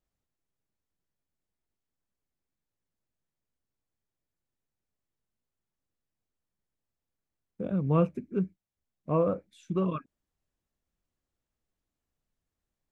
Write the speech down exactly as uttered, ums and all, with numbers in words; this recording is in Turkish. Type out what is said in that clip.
Ya, mantıklı. Ama şu da var.